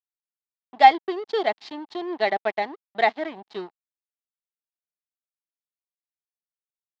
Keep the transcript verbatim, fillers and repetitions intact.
గల్పించి రక్షించున్ గడపటన్ బ్రహరించు